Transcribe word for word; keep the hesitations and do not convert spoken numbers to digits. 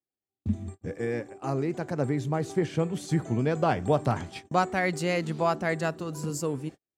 É, a lei está cada vez mais fechando o círculo, né, Dai? Boa tarde. Boa tarde, Ed. Boa tarde a todos os ouvintes.